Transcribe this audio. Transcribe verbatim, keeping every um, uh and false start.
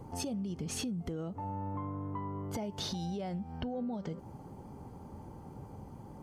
建立的信德，在体验多么的